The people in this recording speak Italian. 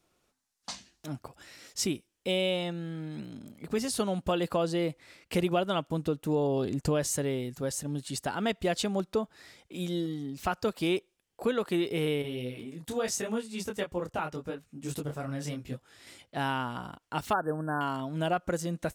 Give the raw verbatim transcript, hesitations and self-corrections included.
Ecco, sì. E, e queste sono un po' le cose che riguardano appunto il tuo, il tuo essere il tuo essere musicista. A me piace molto il fatto che quello che eh, il tuo essere musicista ti ha portato, per, giusto per fare un esempio, a, a fare una, una rappresentazione